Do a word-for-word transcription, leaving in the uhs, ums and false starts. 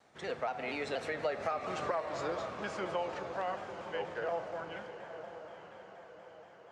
To the property to use a three-blade prop. Whose prop is this? This is Ultra Prop, made in California.